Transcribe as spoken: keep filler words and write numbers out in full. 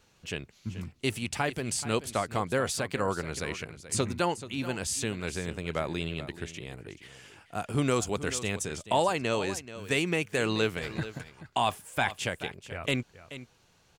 Mm-hmm. If you type in Snopes dot com, they're a secular organization. So they don't even assume there's anything about leaning into Christianity. Uh, who knows what their stance is? All I know is they make their living off fact-checking. And